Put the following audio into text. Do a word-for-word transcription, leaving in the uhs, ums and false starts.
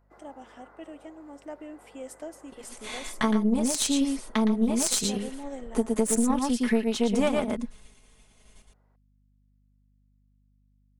trabajar, pero ya nomás la veo en fiestas y vestidas. And mischief and mischief that this naughty creature did.